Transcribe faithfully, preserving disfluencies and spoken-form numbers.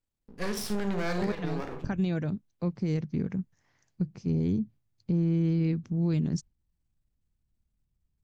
Es un animal Bueno, herbívoro. carnívoro. Ok, herbívoro. Ok. Eh, bueno,